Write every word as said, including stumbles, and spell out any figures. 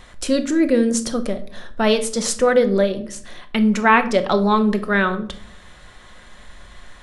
Two dragoons took it by its distorted legs and dragged it along the ground.